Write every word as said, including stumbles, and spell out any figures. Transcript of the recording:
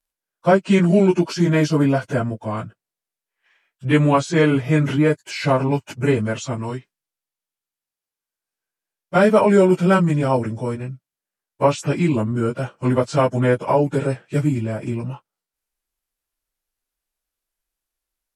Kaikkiin hullutuksiin ei sovi lähteä mukaan. Demoiselle Henriette Charlotte Bremer sanoi. Päivä oli ollut lämmin ja aurinkoinen. Vasta illan myötä olivat saapuneet autere ja viileä ilma.